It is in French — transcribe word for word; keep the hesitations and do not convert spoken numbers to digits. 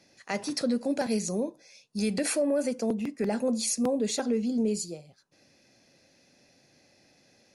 À titre de comparaison, il est deux fois moins étendu que l'arrondissement de Charleville-Mézières.